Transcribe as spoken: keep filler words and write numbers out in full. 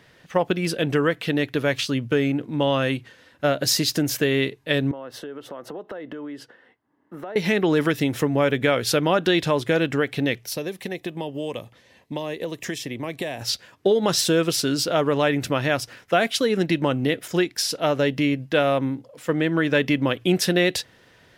Properties and Direct Connect have actually been my uh, assistants there and my service line. So what they do is they handle everything from Woe to Go. So my details go to Direct Connect. So they've connected my water, my electricity, my gas, all my services uh, relating to my house. They actually even did my Netflix. Uh, they did, um, from memory, they did my internet.